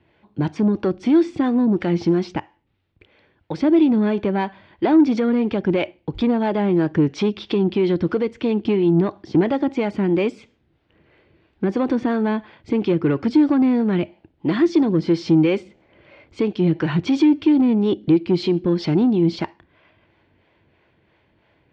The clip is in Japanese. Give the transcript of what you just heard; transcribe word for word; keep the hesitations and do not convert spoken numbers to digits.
松本剛さんをお迎えしました。おしゃべりの相手はラウンジ常連客で沖縄大学地域研究所特別研究員の島田克也さんです。松本さんはせんきゅうひゃくろくじゅうごねん生まれ、那覇市のご出身です。せんきゅうひゃくはちじゅうきゅうねんに琉球新報社に入社。